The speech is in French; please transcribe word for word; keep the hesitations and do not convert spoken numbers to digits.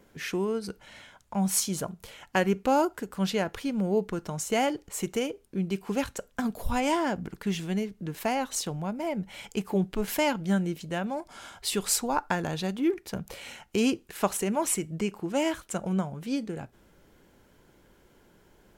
chose en six ans. À l'époque, quand j'ai appris mon haut potentiel, c'était une découverte incroyable que je venais de faire sur moi-même et qu'on peut faire bien évidemment sur soi à l'âge adulte. Et forcément, cette découverte, on a envie de la